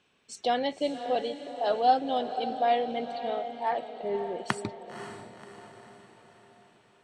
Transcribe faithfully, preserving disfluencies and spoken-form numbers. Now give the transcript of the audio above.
As Jonathan put it, a well-known environmental activist.